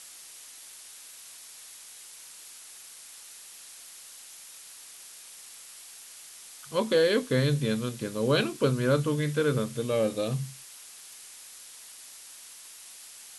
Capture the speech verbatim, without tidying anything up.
Ok, ok, entiendo, entiendo. Bueno, pues mira tú qué interesante, la verdad.